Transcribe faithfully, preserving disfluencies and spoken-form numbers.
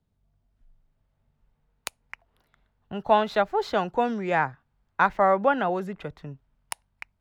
Nkɔmhyɛfo hyɛ nkɔm wie a, afɔrebɔ na wodzi twɛto no.